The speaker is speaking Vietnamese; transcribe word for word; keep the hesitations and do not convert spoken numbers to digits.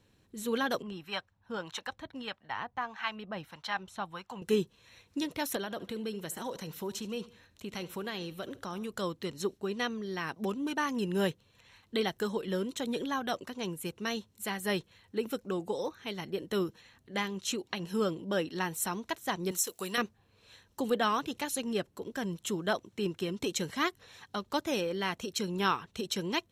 Dù lao động nghỉ việc, hưởng trợ cấp thất nghiệp đã tăng hai mươi bảy phần trăm so với cùng kỳ, nhưng theo Sở Lao động Thương binh và Xã hội Thành phố Hồ Chí Minh thì thành phố này vẫn có nhu cầu tuyển dụng cuối năm là bốn mươi ba nghìn người. Đây là cơ hội lớn cho những lao động các ngành dệt may, da giày, lĩnh vực đồ gỗ hay là điện tử đang chịu ảnh hưởng bởi làn sóng cắt giảm nhân sự cuối năm. Cùng với đó thì các doanh nghiệp cũng cần chủ động tìm kiếm thị trường khác, có thể là thị trường nhỏ, thị trường ngách